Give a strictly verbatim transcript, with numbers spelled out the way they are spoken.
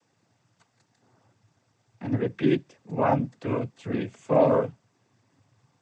And repeat one, two, three, four.